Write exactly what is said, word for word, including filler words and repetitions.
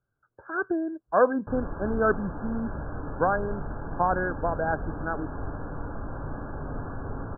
Poppin'. Arlington, N E R B C, Brian, Potter, Bob Ashley, not with